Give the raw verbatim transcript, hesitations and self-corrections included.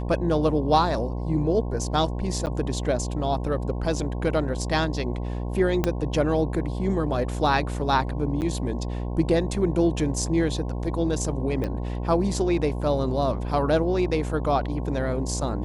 but in a little while, Eumolpus, mouthpiece of the distressed and author of the present good understanding, fearing that the general good humor might flag for lack of amusement, began to indulge in sneers at the fickleness of women, how easily they fell in love, how readily they forgot even their own son,